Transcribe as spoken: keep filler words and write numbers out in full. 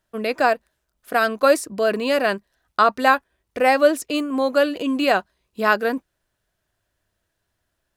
फोंडेकार François बर्नियरान आपल्या 'travels in Mughal India 'ह्या ग्रंथात